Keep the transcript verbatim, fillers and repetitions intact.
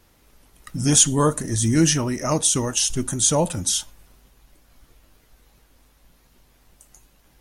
This work is usually outsourced to consultants.